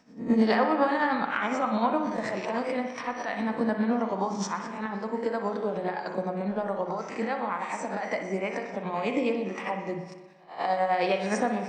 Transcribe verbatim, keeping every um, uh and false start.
من الاول بقى انا عايزه عماره ودخلتها كانت حتى احنا كنا بنملى رغبات، مش عارفه احنا عندكم كده برضو ولا لا. كنا بنملى رغبات كده وعلى حسب بقى تقديراتك في المواد هي اللي بتحدد. آه يعني مثلا